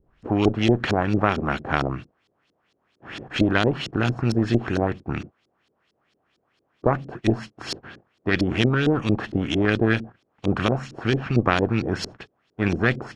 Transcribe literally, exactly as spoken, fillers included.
Hodje Klein Warner kam. Vielleicht lassen sie sich leiten. Gott ist's, der die Himmel und die Erde und was zwischen beiden ist, in sechs